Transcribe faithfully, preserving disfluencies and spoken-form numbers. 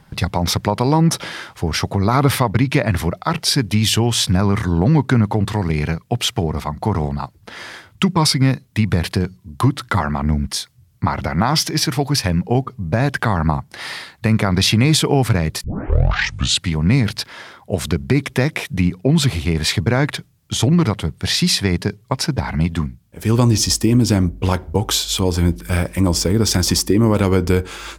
Het Japanse platteland, voor chocoladefabrieken en voor artsen die zo sneller longen kunnen controleren op sporen van corona. Toepassingen die Berthe good karma noemt. Maar daarnaast is er volgens hem ook bad karma. Denk aan de Chinese overheid, bespioneert, of de big tech die onze gegevens gebruikt zonder dat we precies weten wat ze daarmee doen. Veel van die systemen zijn black box, zoals in het uh, Engels zeggen. Dat zijn systemen waar we de,